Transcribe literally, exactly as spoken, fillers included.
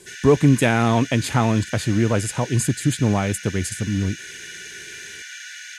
broken down and challenged as she realizes how institutionalized the racism really is.